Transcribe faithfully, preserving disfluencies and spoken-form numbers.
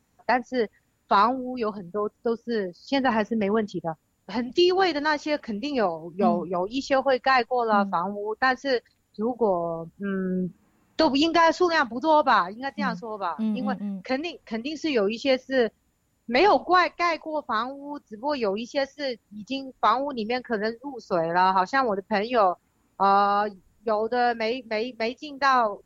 但是房屋有很多都是现在还是没问题的，很低位的那些肯定有有有一些会盖过了房屋，嗯、但是如果嗯都应该数量不多吧，应该这样说吧，嗯、因为肯定肯定是有一些是没有盖盖过房屋，只不过有一些是已经房屋里面可能入水了，好像我的朋友呃有的没没没进到